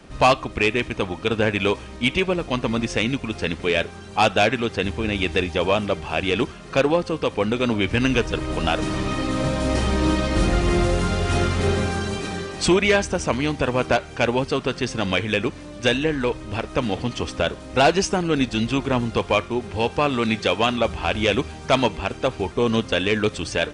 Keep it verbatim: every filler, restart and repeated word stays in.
పాక్ ప్రేరేపిత ఉగ్రదాడిలో ఇటీవల కొంతమంది సైనికులు చనిపోయారు. ఆ దాడిలో చనిపోయిన ఇద్దరి జవాన్ల భార్యలు కర్వాచౌత పండుగను విభిన్నంగా జరుపుకున్నారు. సూర్యాస్త సమయం తర్వాత కర్వాచౌత చేసిన మహిళలు జల్లెల్లో భర్త మొహం చూస్తారు. రాజస్థాన్లోని జుంజు గ్రామంతో పాటు భోపాల్లోని జవాన్ల భార్యలు తమ భర్త ఫోటోను జల్లెల్లో చూశారు.